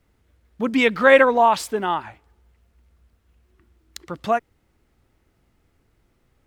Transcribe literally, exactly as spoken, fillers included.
would be a greater loss than I. Perplexed.